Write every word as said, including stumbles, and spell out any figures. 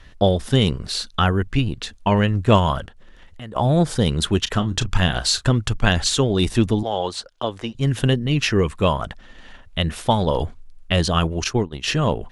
All things, I repeat, are in God, and all things which come to pass come to pass solely through the laws of the infinite nature of God, and follow, as I will shortly show,